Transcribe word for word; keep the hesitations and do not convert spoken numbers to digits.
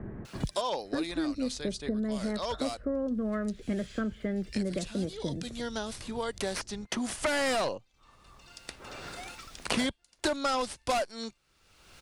Oh, what do you know? No safe state required. Oh, God. Cultural norms and assumptions in the definition. Every time you open your mouth, you are destined to fail. Keep the mouth button